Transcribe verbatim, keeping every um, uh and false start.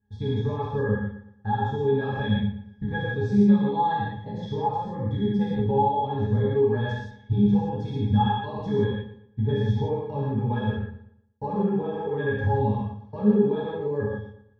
to Strasburg. Absolutely nothing. Because with the season on the line, and Strasburg do take the ball on his regular rest, he told the team he's not up to it because he's, quote, under the weather. Under the weather or in a coma. Under the weather or